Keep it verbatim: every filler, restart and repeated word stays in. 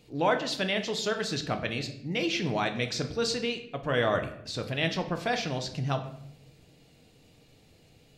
Largest financial services companies nationwide make simplicity a priority, so financial professionals can help